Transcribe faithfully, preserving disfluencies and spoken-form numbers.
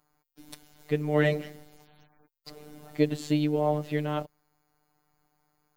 Good morning. Good to see you all if you're not.